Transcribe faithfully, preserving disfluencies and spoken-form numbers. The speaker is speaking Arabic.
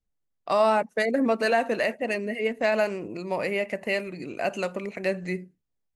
اه عارفة لما طلع في الاخر ان هي فعلا الم... هي كانت هي القاتلة وكل الحاجات دي.